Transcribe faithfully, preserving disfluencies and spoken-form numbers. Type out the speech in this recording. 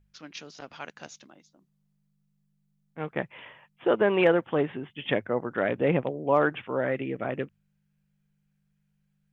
This one shows up how to customize them. Okay. So then the other place is to check OverDrive. They have a large variety of items